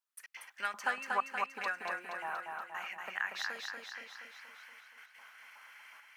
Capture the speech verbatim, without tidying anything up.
And I'll tell you what you don't know now. I have been actually